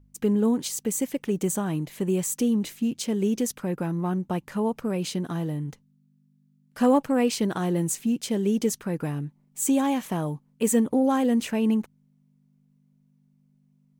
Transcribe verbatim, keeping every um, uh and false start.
has been launched specifically designed for the esteemed Future Leaders program run by Cooperation Ireland. Cooperation Ireland's Future Leaders program, C I F L, is an all-Ireland training